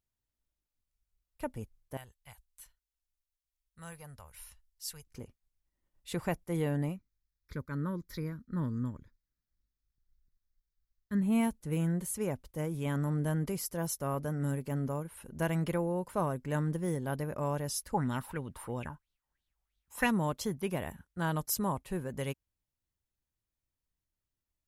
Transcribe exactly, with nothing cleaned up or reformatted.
Kapitel ett. Mörgendorf, Switley. tjugosjätte juni, klockan tre noll noll. En het vind svepte genom den dystra staden Mörgendorf, där en grå och kvarglömd vilade vid Ares tomma flodfåra. Fem år tidigare, när något smarthuvud direkt